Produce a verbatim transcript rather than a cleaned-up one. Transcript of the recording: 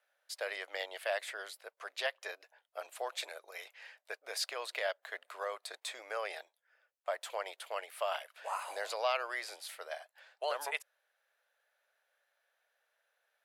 study of manufacturers that projected, unfortunately, that the skills gap could grow to two million by twenty twenty-five. Wow. And there's a lot of reasons for that. Well, Number- it's... it's-